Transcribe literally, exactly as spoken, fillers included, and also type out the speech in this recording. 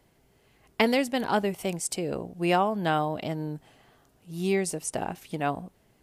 And there's been other things too. We all know in years of stuff, you know,